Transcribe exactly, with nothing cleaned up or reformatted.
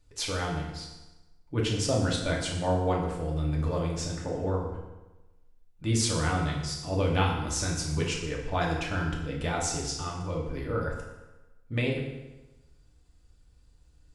its surroundings, which in some respects are more wonderful than the glowing central orb. These surroundings, although not in the sense in which we apply the term to the gaseous envelope of the Earth, may